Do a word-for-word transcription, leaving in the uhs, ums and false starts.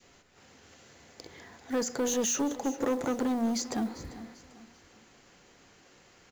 расскажи шутку про программиста